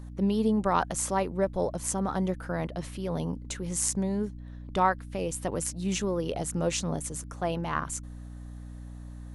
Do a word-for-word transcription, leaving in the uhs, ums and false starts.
The meeting brought a slight ripple of some undercurrent of feeling to his smooth, dark face that was usually as motionless as a clay mask.